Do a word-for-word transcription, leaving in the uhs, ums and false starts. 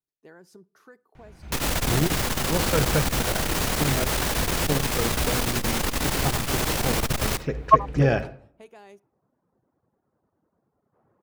There are some trick questions. Also click, click, click. Yeah. Hey guys.